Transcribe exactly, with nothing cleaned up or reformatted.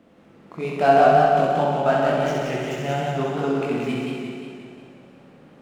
Kuih talam dan totong pebantan ni sejenisnya local cuisine.